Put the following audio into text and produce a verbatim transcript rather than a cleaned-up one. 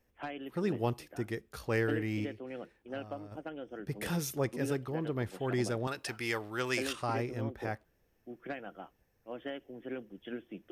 really wanting to get clarity, uh, because like as I go into my forties, I want it to be a really high impact